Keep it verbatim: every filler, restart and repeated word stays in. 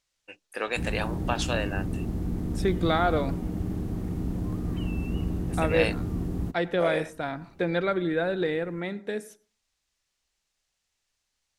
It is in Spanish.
Creo que estarías un paso adelante. Sí, claro. A ver, Estaría, ahí te a va ver, esta. Tener la habilidad de leer mentes